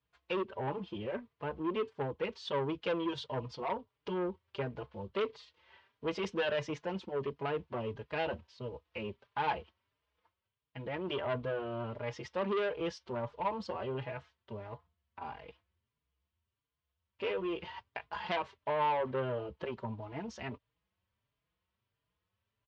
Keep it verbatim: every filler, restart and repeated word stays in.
eight ohm here, but we need voltage, so we can use Ohm's law to get the voltage, which is the resistance multiplied by the current, so eight I. And then the other resistor here is twelve ohm, so I will have twelve I. Okay, we have all the three components, and